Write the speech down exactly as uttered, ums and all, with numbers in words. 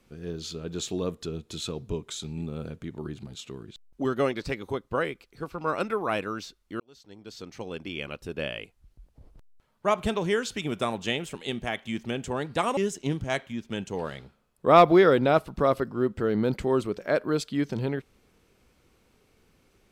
Is I just love to, to sell books and uh, have people read my stories. We're going to take a quick break. Hear from our underwriters. You're listening to Central Indiana Today. Rob Kendall here, speaking with Donald James from Impact Youth Mentoring. Donald is Impact Youth Mentoring. Rob, we are a not-for-profit group pairing mentors with at-risk youth in Henderson.